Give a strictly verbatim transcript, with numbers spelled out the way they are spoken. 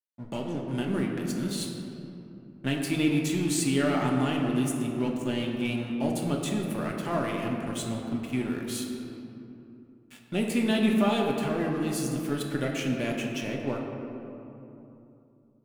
Bubble memory business. nineteen eighty-two, Sierra Online released the role-playing game Ultima two for Atari and personal computers. nineteen ninety-five, Atari releases the first production batch of Jaguar